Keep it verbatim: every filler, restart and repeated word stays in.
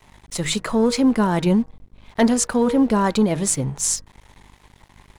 So she called him Guardian, and has called him Guardian ever since.